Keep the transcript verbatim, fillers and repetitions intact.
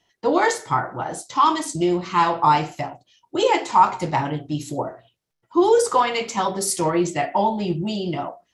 The worst part was Thomas knew how I felt. We had talked about it before. Who's going to tell the stories that only we know?